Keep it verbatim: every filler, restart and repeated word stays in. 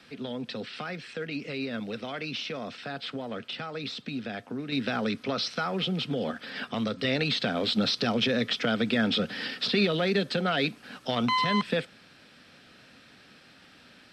Long till five thirty a.m. with Artie Shaw, Fats Waller, Charlie Spivak, Rudy Valley, plus thousands more on the Danny Styles Nostalgia Extravaganza. See you later tonight on ten fifty.